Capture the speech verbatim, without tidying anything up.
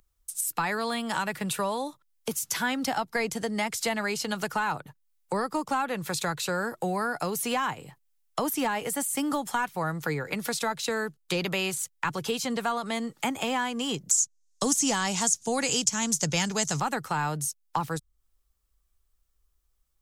Spiraling out of control? It's time to upgrade to the next generation of the cloud. Oracle Cloud Infrastructure, or O C I. O C I is a single platform for your infrastructure, database, application development, and A I needs. O C I has four to eight times the bandwidth of other clouds, offers